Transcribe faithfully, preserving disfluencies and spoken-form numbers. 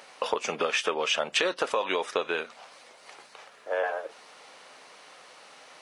خودشون داشته باشن. چه اتفاقی افتاده؟